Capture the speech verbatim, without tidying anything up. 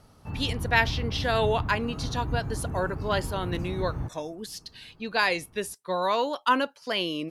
Pete and Sebastian show. I need to talk about this article I saw in the New York Post. You guys, this girl on a plane